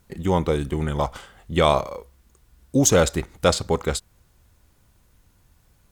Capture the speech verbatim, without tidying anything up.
juontajajunilla, ja useasti tässä podcastissa